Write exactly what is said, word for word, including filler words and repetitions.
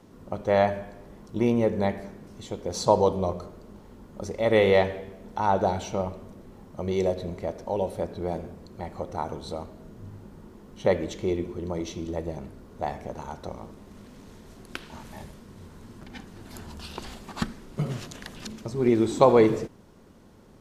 A te lényednek és a te szavadnak az ereje, áldása, a mi életünket alapvetően meghatározza. Segíts kérünk, hogy ma is így legyen lelked által. Amen. Az Úr Jézus szavait